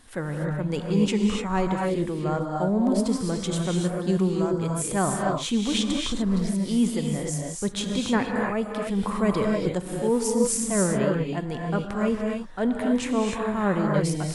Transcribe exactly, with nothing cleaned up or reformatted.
suffering from the injured pride of feudal love almost as much as from the feudal love itself. She wished to put him at his ease in this, but she did not quite give him credit with the full sincerity and the upright, uncontrolled heartiness of